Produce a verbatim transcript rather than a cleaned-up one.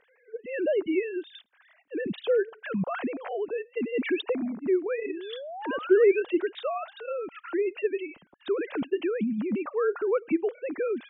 and ideas, and then start combining all of it in interesting new ways. And that's really the secret sauce of creativity. So when it comes to doing unique work or what people think of